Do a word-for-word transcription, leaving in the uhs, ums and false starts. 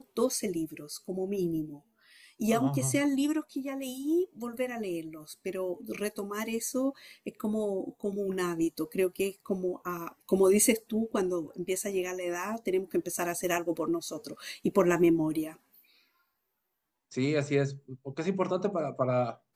doce libros como mínimo. Y aunque Ajá. sean libros que ya leí, volver a leerlos, pero retomar eso es como, como un hábito. Creo que es como, a, como dices tú, cuando empieza a llegar la edad, tenemos que empezar a hacer algo por nosotros y por la memoria. Sí, así es, porque es importante para, para,